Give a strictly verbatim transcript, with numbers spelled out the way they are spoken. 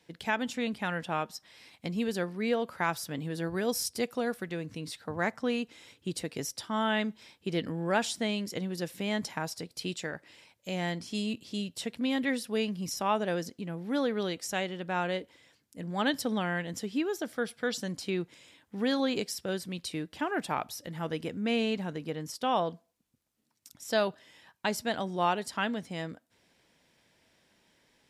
cabinetry and countertops, and he was a real craftsman. He was a real stickler for doing things correctly. He took his time. He didn't rush things, and he was a fantastic teacher. And he he took me under his wing. He saw that I was, you know, really, really excited about it and wanted to learn. And so he was the first person to really expose me to countertops and how they get made, how they get installed. So I spent a lot of time with him.